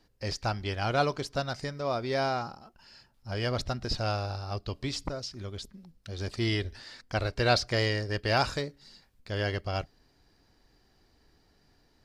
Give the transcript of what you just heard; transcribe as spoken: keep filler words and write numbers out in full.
Están bien. Ahora lo que están haciendo, había, había bastantes a- autopistas, y lo que es, es decir, carreteras que de peaje que había que pagar.